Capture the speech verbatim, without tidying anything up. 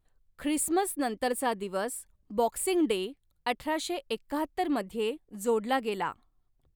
ख्रिसमसनंतरचा दिवस, boxing day, अठराशे एक्काहत्तर मध्ये जोडला गेला.